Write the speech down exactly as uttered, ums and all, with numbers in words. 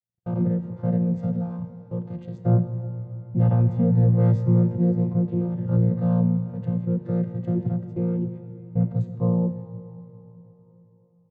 Oameni cu care nu ți-ar da orice ce stau, dar am fiu de voie să mă întâlnesc în continuare. Alergam, făceam flotări, făceam tracțiuni, mi-a pus pou.